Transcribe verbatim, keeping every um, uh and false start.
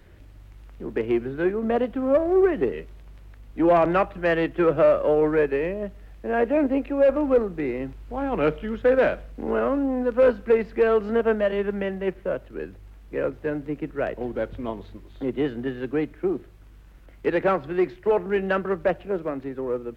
You behave as though you were married to her already. You are not married to her already, and I don't think you ever will be. Why on earth do you say that? Well, in the first place, girls never marry the men they flirt with. Girls don't think it right. Oh, that's nonsense. It isn't. It is a great truth. It accounts for the extraordinary number of bachelors one sees all over the